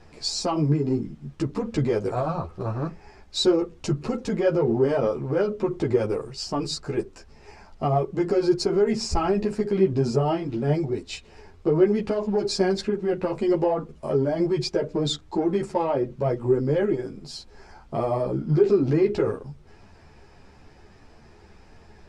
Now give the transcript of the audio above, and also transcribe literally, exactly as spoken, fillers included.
some meaning to put together. Ah, uh-huh. So to put together well, well put together, Sanskrit, uh, because it's a very scientifically designed language. But when we talk about Sanskrit, we are talking about a language that was codified by grammarians a uh, little later.